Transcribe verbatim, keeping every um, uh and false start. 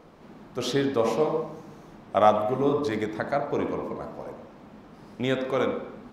তো শেষ দশক রাতগুলো জেগে থাকার পরিকল্পনা করেন, নিয়ত করেন